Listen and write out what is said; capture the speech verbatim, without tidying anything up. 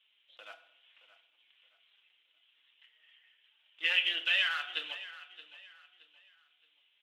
سلام. De har givet bager til